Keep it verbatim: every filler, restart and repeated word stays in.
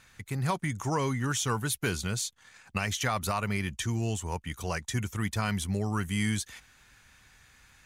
It can help you grow your service business. Nice Jobs automated tools will help you collect two to three times more reviews.